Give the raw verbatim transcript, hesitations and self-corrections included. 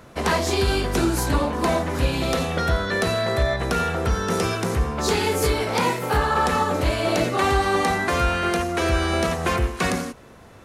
Agis, tous l'ont compris. Jésus est fort et bon.